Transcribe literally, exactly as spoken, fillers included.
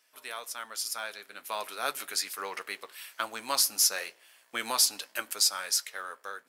The Alzheimer's Society have been involved with advocacy for older people, and we mustn't say, we mustn't emphasise carer burden.